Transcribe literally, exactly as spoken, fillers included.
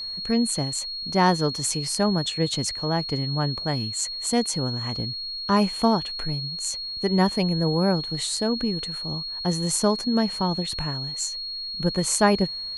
The princess, dazzled to see so much riches collected in one place, said to Aladdin, "I thought, Prince, that nothing in the world was so beautiful as the Sultan my father's palace, but the sight of